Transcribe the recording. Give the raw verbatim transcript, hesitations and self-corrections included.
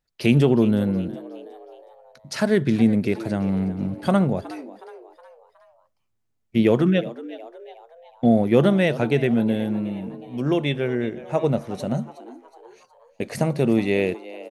개인적으로는 차를 빌리는 게 가장 편한 것 같아. 이 여름에 어 여름에 가게 되면은 물놀이를 하거나 그러잖아. 네, 그 상태로 이제